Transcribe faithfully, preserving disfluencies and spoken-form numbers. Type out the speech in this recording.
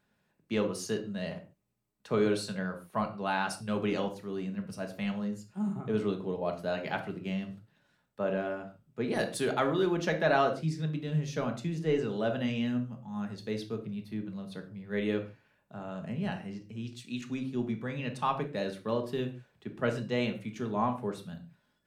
be able to sit in the Toyota Center front glass, nobody else really in there besides families. Uh-huh. It was really cool to watch that like after the game. But uh, but yeah, so I really would check that out. He's going to be doing his show on Tuesdays at eleven a.m. on his Facebook and YouTube and Lone Star Community Radio. Uh, and yeah, he, each each week he'll be bringing a topic that is relative to present day and future law enforcement.